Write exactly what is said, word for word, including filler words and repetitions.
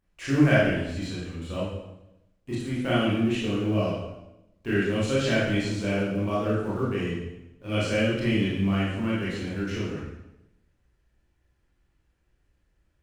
True happiness, he said to himself, is to be found in bestowing love. There is no such happiness as that of the mother for her babe, unless I have obtained it in mine for my vixen and her children.